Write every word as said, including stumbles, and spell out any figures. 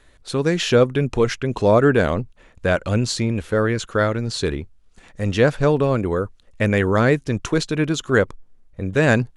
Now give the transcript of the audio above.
So they shoved and pushed and clawed her down, that unseen nefarious crowd in the city, and Jeff held on to her, and they writhed and twisted at his grip, and then,